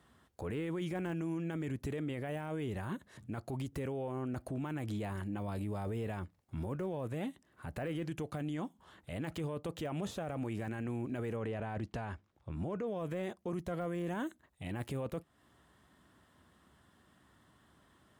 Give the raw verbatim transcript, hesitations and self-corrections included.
Kũrĩ ũigananu na mĩrutĩre mĩega ya wĩra na kũgitĩrwo na kumanagia na wagi wa wĩra. Mũndũ wothe hatarĩ gĩthutũkanio ena kĩhoto kĩa mũcara mũigananu na wĩra ũrĩa araruta. Mũndũ wothe ũrutaga wĩra ena kĩhoto